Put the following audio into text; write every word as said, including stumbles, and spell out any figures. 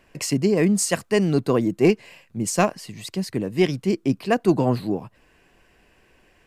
accéder à une certaine notoriété. Mais ça, c'est jusqu'à ce que la vérité éclate au grand jour.